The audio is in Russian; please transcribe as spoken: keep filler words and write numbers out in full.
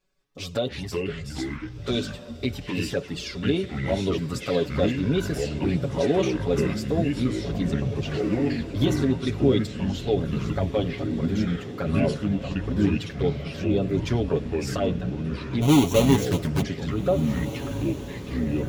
ждать несколько месяцев. То есть эти пятьдесят тысяч рублей вам нужно доставать каждый месяц, принтер положить, класть на стол и платить за подписку. Если вы приходите, там, условно, в компанию по продвижению канала, там, продвижению ТикТок, продвижению Яндекс, чего угодно, сайта, и вы за месяц получите результат,